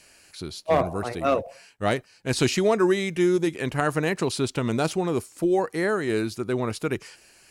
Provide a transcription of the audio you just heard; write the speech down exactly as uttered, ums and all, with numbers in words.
Texas oh, University, right? And so she wanted to redo the entire financial system, and that's one of the four areas that they want to study.